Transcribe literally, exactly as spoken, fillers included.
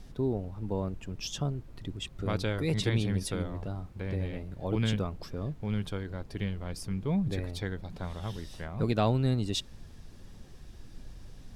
도 한번 좀 추천드리고 싶은 맞아요. 꽤 재미있는 책입니다. 네, 어렵지도 오늘, 않고요. 오늘 저희가 드릴 말씀도 이제 네. 그 책을 바탕으로 하고 있고요. 여기 나오는 이제